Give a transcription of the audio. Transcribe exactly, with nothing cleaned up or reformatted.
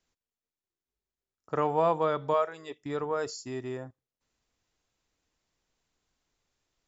кровавая барыня первая серия